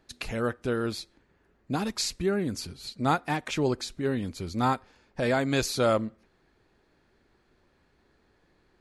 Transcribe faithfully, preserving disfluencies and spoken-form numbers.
characters, not experiences, not actual experiences, not, hey, I miss um,